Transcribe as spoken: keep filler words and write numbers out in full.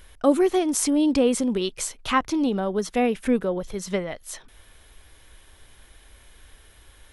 Over the ensuing days and weeks, Captain Nemo was very frugal with his visits.